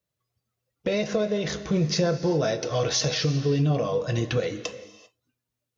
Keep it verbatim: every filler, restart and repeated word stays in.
Beth oedd eich pwyntiau bwled o'r sesiwn flaenorol yn ei dweud?